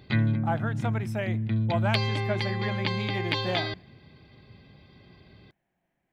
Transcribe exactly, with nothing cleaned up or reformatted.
I've heard somebody say, well, that's just because they really needed it then.